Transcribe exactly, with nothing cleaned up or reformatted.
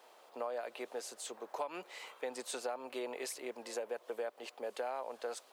neue Ergebnisse zu bekommen. Wenn sie zusammengehen, ist eben dieser Wettbewerb nicht mehr da und das